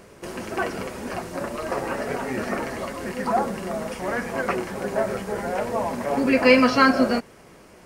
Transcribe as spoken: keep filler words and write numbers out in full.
Публика има šansu da